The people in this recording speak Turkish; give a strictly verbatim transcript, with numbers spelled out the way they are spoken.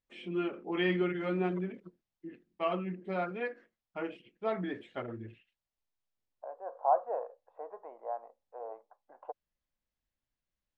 akışını oraya göre yönlendirip bazı ülkelerde karışıklıklar bile çıkarabilir. Evet, evet, sadece şeyde değil yani e, ülke